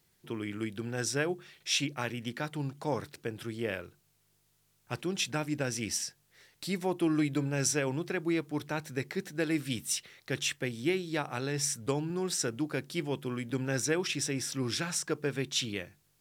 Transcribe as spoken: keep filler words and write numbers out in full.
lui Dumnezeu și a ridicat un cort pentru el. Atunci David a zis: chivotul lui Dumnezeu nu trebuie purtat decât de leviți, căci pe ei i-a ales Domnul să ducă chivotul lui Dumnezeu și să-i slujească pe vecie.